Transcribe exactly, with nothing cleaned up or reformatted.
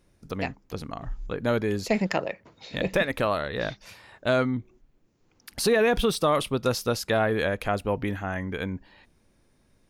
I mean, yeah. doesn't matter. Like nowadays, Technicolor. Yeah, Technicolor. Yeah. Um. So yeah, the episode starts with this this guy uh, Caswell being hanged, and